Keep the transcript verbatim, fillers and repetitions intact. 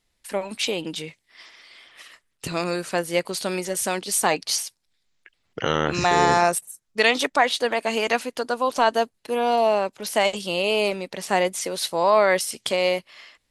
front-end. Então eu fazia customização de sites. Ah, sei. Mas grande parte da minha carreira foi toda voltada para o C R M, para essa área de Salesforce, que é